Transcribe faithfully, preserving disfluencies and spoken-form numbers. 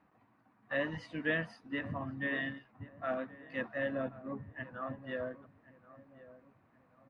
As students, they founded an a cappella group and now they are